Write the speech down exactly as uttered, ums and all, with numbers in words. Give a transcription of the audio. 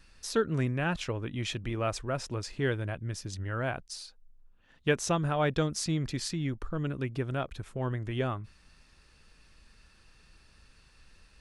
Certainly natural that you should be less restless here than at Missus Muret's. Yet somehow I don't seem to see you permanently given up to forming the young.